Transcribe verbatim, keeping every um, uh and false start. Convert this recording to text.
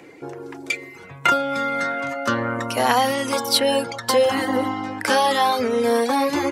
Geldi çöktü karanlığım.